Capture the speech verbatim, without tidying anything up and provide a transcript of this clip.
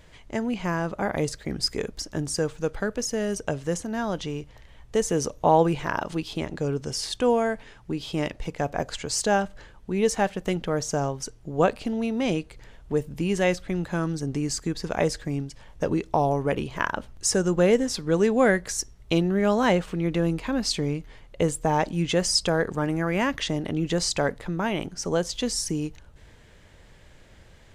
and we have our ice cream scoops. And so for the purposes of this analogy, this is all we have. We can't go to the store, we can't pick up extra stuff. We just have to think to ourselves, what can we make with these ice cream cones and these scoops of ice creams that we already have? So the way this really works in real life when you're doing chemistry is that you just start running a reaction and you just start combining. So let's just see.